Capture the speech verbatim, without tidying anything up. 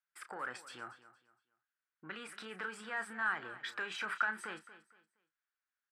скоростью. Близкие друзья знали, что еще в конце